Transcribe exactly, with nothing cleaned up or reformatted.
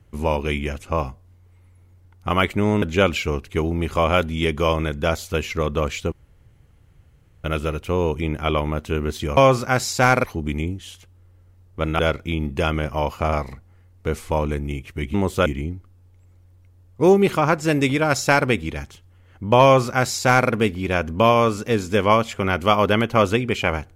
واقعیت‌ها. همکنون جل شد که او می‌خواهد یگان دستش را داشته. به نظر تو این علامت بسیار باز از سر خوبی نیست و نه در این دم آخر به فال نیک بگیم مسیریم. او می‌خواهد زندگی را از سر بگیرد، باز از سر بگیرد، باز ازدواج کند و آدم تازه‌ای بشود.